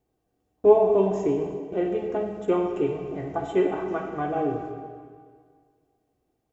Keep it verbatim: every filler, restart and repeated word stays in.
Wong Hong Sing, Elvin Tan Cheong Kheng, and Bashir Ahmad Mallal.